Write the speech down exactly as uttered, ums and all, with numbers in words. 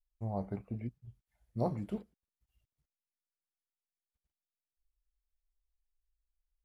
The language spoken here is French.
Je me rappelle plus du tout. Non, du tout.